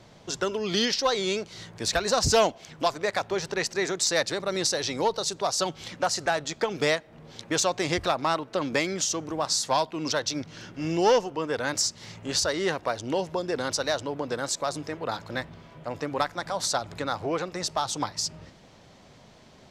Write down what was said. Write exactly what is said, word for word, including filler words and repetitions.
Dando lixo aí, hein? Fiscalização. nove seis um quatro, três três oito sete. Vem para mim, Serginho. Outra situação da cidade de Cambé. O pessoal tem reclamado também sobre o asfalto no Jardim Novo Bandeirantes. Isso aí, rapaz, Novo Bandeirantes. Aliás, Novo Bandeirantes quase não tem buraco, né? Não tem buraco na calçada, porque na rua já não tem espaço mais.